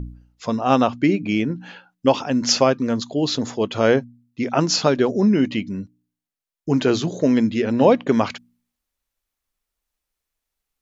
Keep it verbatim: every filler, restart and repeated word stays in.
von A nach B gehen, noch einen zweiten ganz großen Vorteil: Die Anzahl der unnötigen Untersuchungen, die erneut gemacht